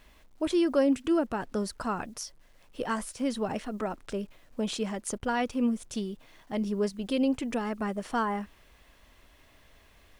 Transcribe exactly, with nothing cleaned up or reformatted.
"What are you going to do about those cards?" he asked his wife abruptly when she had supplied him with tea and he was beginning to dry by the fire.